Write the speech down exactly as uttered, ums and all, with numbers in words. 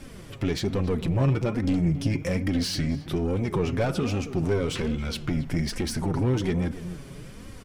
πλαίσιο των δοκιμών μετά την κλινική έγκριση του. Ο Νίκος Γκάτσος, ο σπουδαίος Έλληνας ποιητής και στιχουργός, γεννιέται